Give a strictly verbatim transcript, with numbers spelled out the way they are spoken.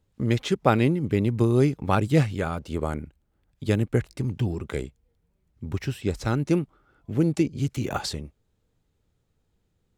مےٚ چھ پنٕنۍ بینِہ بٲیۍ واریاہ یاد یوان ینہٕ پیٹھٕ تم دور گٔیۍ۔ بہٕ چھس یژھان تم وُنہ تہ ییٚتی آسٕنۍ۔